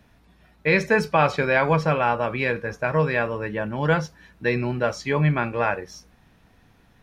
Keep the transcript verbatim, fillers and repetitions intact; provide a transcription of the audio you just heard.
Este espacio de agua salada abierta está rodeado de llanuras de inundación y manglares.